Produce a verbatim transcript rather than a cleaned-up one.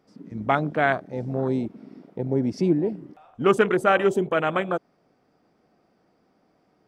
En banca es muy, es muy visible. Los empresarios en Panamá en